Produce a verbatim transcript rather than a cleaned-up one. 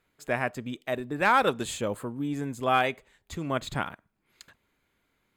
that had to be edited out of the show for reasons like too much time.